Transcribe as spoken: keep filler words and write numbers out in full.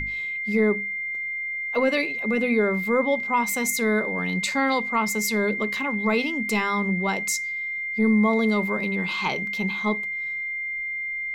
You're whether whether you're a verbal processor or an internal processor, like kind of writing down what you're mulling over in your head can help